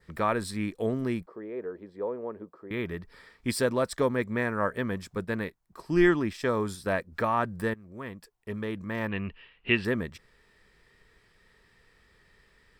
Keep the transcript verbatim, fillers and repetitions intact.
God is the only creator. He's the only one who created. He said, let's go make man in our image, but then it clearly shows that God then went and made man in his image.